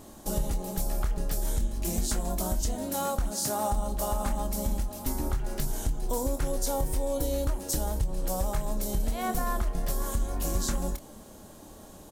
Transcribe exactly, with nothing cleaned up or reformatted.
给手把钱老把沙把你，我不超负你老缠老你，给手。